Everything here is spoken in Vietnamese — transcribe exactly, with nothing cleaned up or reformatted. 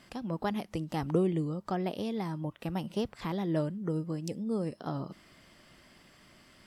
Các mối quan hệ tình cảm đôi lứa có lẽ là một cái mảnh ghép khá là lớn đối với những người ở